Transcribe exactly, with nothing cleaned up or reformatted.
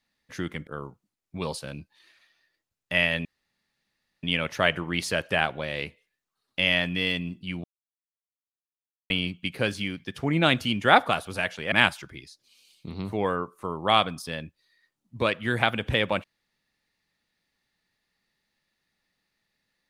True or Wilson, and you know tried to reset that way, and then you because you the twenty nineteen draft class was actually a masterpiece mm-hmm. for for Robinson, but you're having to pay a bunch